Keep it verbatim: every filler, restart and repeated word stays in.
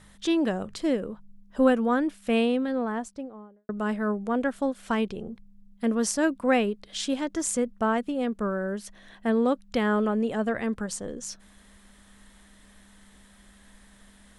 Jingo, too, who had won fame and lasting honor by her wonderful fighting, and was so great she had to sit by the emperors and look down on the other empresses.